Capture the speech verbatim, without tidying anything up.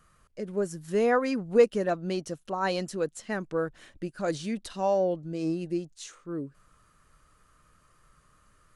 It was very wicked of me to fly into a temper because you told me the truth.